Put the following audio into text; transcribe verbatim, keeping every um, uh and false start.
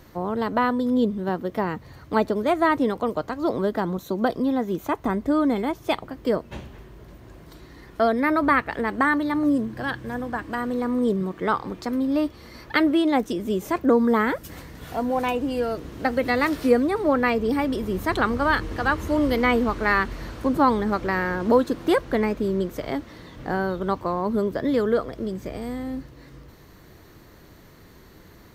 Đó là ba mươi nghìn. Và với cả ngoài chống rét ra thì nó còn có tác dụng với cả một số bệnh như là gì sắt thán thư này, loét sẹo các kiểu. Ở nano bạc là ba mươi lăm nghìn các bạn. Nano bạc ba mươi lăm nghìn một lọ một trăm mi li lít. Anvin là trị dỉ sắt đốm lá. Ở mùa này thì đặc biệt là lan kiếm nhá, mùa này thì hay bị dỉ sắt lắm các bạn. Các bác phun cái này hoặc là phun phòng này hoặc là bôi trực tiếp cái này thì mình sẽ uh, nó có hướng dẫn liều lượng đấy, mình sẽ